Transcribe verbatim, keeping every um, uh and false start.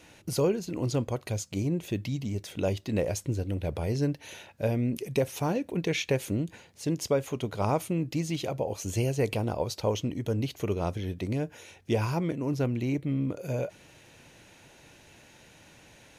soll es in unserem Podcast gehen, für die, die jetzt vielleicht in der ersten Sendung dabei sind. Ähm, der Falk und der Steffen sind zwei Fotografen, die sich aber auch sehr, sehr gerne austauschen über nicht fotografische Dinge. Wir haben in unserem Leben äh,